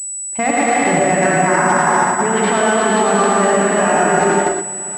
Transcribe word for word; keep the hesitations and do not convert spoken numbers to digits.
picked. It's been a really fun to talk a bit about